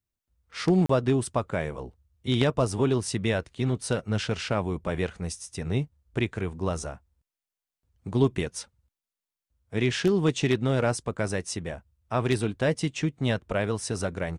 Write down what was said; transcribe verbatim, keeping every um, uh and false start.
Шум воды успокаивал, и я позволил себе откинуться на шершавую поверхность стены, прикрыв глаза. Глупец. Решил в очередной раз показать себя, а в результате чуть не отправился за грань